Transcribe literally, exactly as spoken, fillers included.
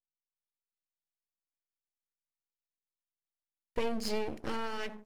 Entendi. Ah,